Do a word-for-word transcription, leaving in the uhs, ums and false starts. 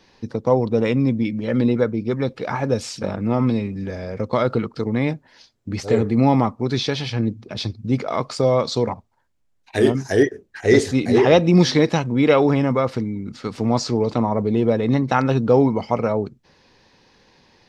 التطور ده، لان بي- بيعمل ايه بقى، بيجيب لك احدث نوع من الرقائق الالكترونيه ايوه، بيستخدموها مع كروت الشاشه عشان عشان تديك اقصى سرعه. حقيقي تمام. حقيقي بس حقيقي الحاجات حقيقي. دي مشكلتها كبيره قوي هنا بقى في ال- في في مصر والوطن العربي. ليه بقى؟ لان انت عندك الجو بيبقى حر قوي.